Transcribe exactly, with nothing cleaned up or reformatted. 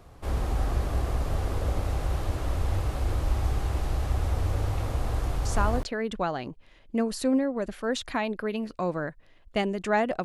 Solitary dwelling. No sooner were the first kind greetings over than the dread of